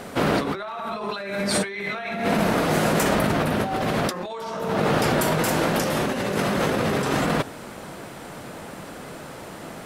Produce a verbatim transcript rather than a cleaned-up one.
So graph look like straight line. Proportion.